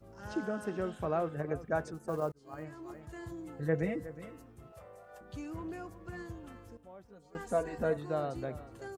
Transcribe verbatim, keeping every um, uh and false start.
Antigão, você já ouviu falar, o Resgate do Soldado Ryan. Ele é bem... Ele é bem... Mostra a sexualidade da, da,